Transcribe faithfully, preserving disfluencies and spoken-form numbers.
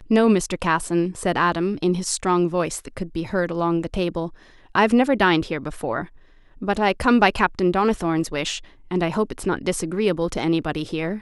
"No, Mister Casson," said Adam in his strong voice that could be heard along the table. "I've never dined here before. But I come by Captain Donnithorne's wish, and I hope it's not disagreeable to anybody here."